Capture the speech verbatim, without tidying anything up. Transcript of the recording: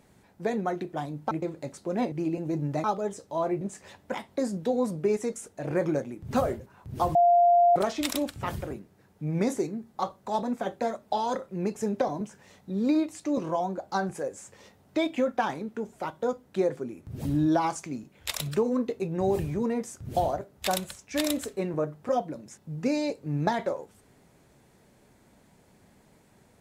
When multiplying negative exponent, dealing with negative powers or practice those basics regularly. Third, avoid rushing through factoring. Missing a common factor or mixing terms leads to wrong answers. Take your time to factor carefully. Lastly, don't ignore units or constraints in word problems. They matter.